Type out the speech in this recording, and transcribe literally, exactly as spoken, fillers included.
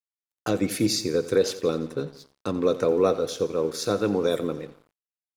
Edifici de tres plantes amb la teulada sobrealçada modernament.